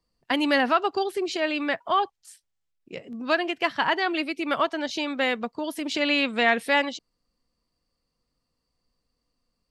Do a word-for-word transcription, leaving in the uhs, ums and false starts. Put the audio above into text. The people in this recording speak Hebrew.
אני מלווה בקורסים שלי מאות, בוא נגיד ככה, עד היום ליוויתי מאות אנשים בקורסים שלי, ואלפי אנשים